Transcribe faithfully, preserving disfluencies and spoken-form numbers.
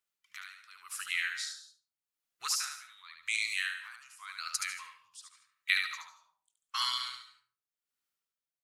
guy you played with for years. What's that feeling like being here? How did you find out? Tell me about getting the call. Um,